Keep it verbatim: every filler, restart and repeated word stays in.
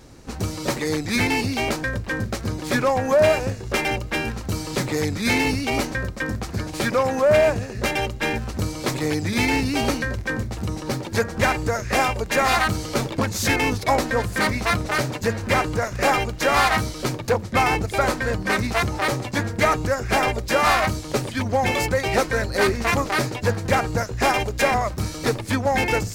You can't eat if you don't work. You can't eat if you don't work. You can't eat. You got to have a job to put shoes on your feet. You got to have a job to buy the family meat. You got to have a job if you want to stay healthy and able. You got to have a job if you want to